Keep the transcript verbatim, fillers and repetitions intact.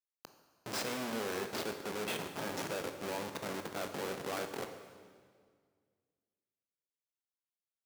The same year, circulation passed that of long-term tabloid rival